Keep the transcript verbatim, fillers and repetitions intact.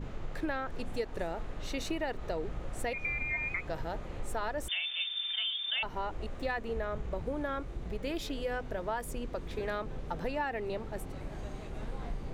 खना इत्यत्र शिशिरर्तौ सैकः सारसः इत्यादीनां बहूनां विदेशीयप्रवासीपक्षिणाम् अभयारण्यम् अस्ति।